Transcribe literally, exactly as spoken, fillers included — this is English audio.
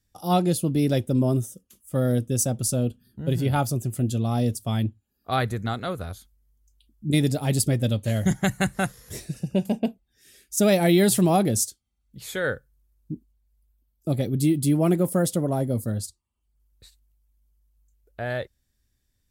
August will be like the month for this episode, mm-hmm. but if you have something from July, it's fine. I did not know that. Neither did I. Just made that up there. So wait, are yours from August? Sure. Okay. Would you do you want to go first or will I go first? Uh,